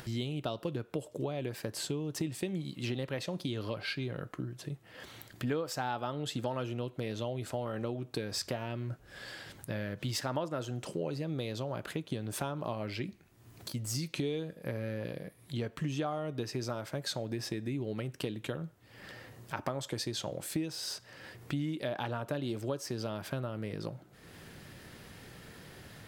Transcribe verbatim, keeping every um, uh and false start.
bien, il parle pas de pourquoi elle a fait ça. T'sais, le film, il, j'ai l'impression qu'il est rushé un peu. T'sais. Puis là, ça avance, ils vont dans une autre maison, ils font un autre euh, scam. Euh, puis ils se ramassent dans une troisième maison après, qu'il y a une femme âgée qui dit que euh, il y a plusieurs de ses enfants qui sont décédés aux mains de quelqu'un. Elle pense que c'est son fils, puis euh, elle entend les voix de ses enfants dans la maison.